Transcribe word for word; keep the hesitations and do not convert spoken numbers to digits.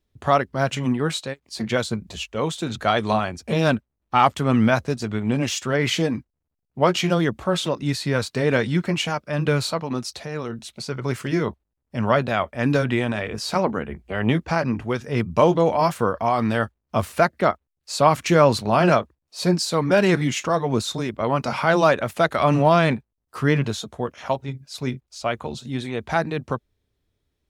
product matching in your state, suggested dosage guidelines, and optimum methods of administration. Once you know your personal E C S data, you can shop Endo supplements tailored specifically for you. And right now, EndoDNA is celebrating their new patent with a BOGO offer on their Effecca soft gels lineup. Since so many of you struggle with sleep, I want to highlight Effecca Unwind, created to support healthy sleep cycles using a patented